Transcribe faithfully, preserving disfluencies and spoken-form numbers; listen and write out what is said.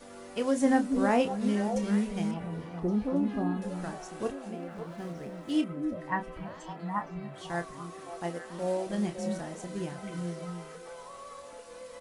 It was in a bright new tin pan with twinkling bronze crust would have made them hungry, even if their appetites had not been sharpened by the cold and exercise of the afternoon.